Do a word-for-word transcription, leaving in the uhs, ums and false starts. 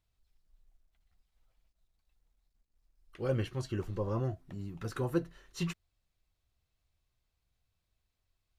Ouais, mais je pense qu'ils le font pas vraiment. Ils- Parce qu'en fait, si tu